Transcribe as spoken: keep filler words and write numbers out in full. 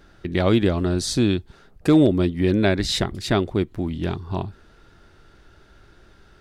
聊一聊呢，是跟我们原来的想象会不一样哈。